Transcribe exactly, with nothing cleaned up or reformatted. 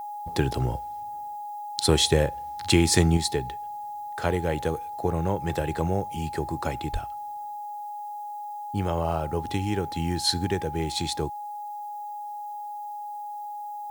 ってると思う。そしてジェイソン・ニューステッド、彼がいた頃のメタリカもいい曲書いていた。今はロブ・テヒーロという優れたベーシスト